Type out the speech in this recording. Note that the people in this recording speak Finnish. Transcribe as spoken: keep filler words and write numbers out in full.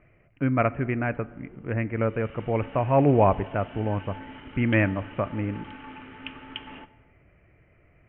ymmärrät hyvin näitä henkilöitä, jotka puolestaan haluaa pitää tulonsa pimennossa, niin